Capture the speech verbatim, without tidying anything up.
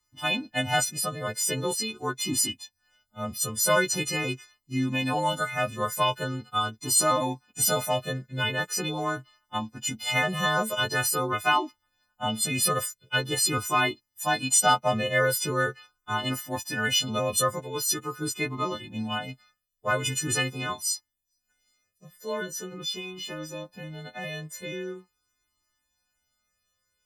height and has to be something like single seat or two seat. Um, so sorry, Tay Tay, you may no longer have your Falcon uh, Dassault, Dassault Falcon nine X anymore, um, but you can have a Dassault Rafale. Um, so you sort of, I guess you would fly, fly each stop on the Eras Tour uh, in a fourth generation low observable with super cruise capability. I mean, why, why would you choose anything else? The Florida Cinema Machine shows up in an A N two.